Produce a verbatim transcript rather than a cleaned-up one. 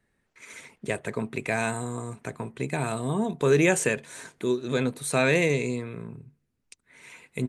Ya está complicado, está complicado. Podría ser. Tú, bueno, tú sabes, em, en